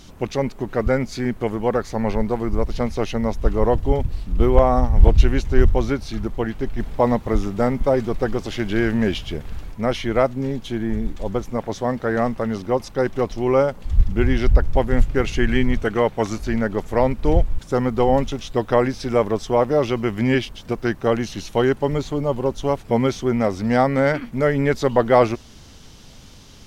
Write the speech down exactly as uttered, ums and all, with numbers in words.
W początku kadencji po wyborach samorządowych dwa tysiące osiemnastego roku była w oczywistej opozycji do polityki pana prezydenta i do tego, co się dzieje w mieście. Nasi radni, czyli obecna posłanka Jolanta Niezgodzka i Piotr Ule, byli, że tak powiem, w pierwszej linii tego opozycyjnego frontu. Chcemy dołączyć do koalicji dla Wrocławia, żeby wnieść do tej koalicji swoje pomysły na Wrocław, pomysły na zmianę, no i nieco bagażu.